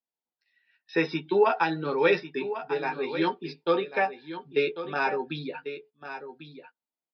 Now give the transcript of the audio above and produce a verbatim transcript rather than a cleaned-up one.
Se sitúa al noroeste de la región histórica de Moravia.